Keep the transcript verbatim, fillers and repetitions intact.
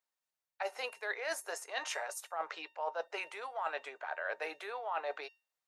I think there is this interest from people that they do want to do better. They do want to be